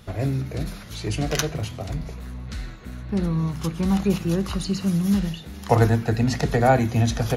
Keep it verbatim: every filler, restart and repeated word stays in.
Transparente. Si es una carta transparente. Pero, ¿por qué más dieciocho si son números? Porque te, te tienes que pegar y tienes que hacer